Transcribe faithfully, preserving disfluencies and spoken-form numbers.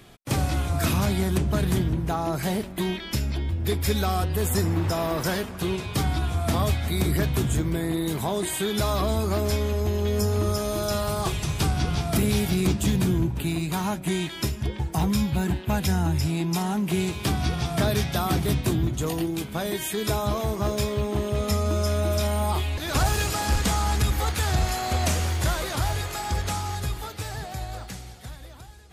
घायल परिंदा है तू, दिखला दे जिंदा है तू, बाकी है तुझ में हौसला। तेरे जुनू के आगे अंबर पनाहे मांगे, कर डाले तू जो फैसला।